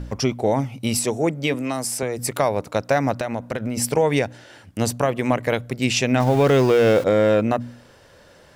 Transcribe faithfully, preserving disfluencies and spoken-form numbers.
Чуйко. І сьогодні в нас цікава така тема, тема Придністров'я. Насправді в маркерах подій ще не говорили е, на